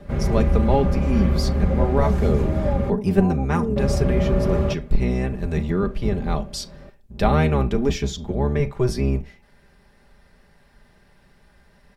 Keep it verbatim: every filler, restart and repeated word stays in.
like the Maldives and Morocco, or even the mountain destinations like Japan and the European Alps. Dine on delicious gourmet cuisine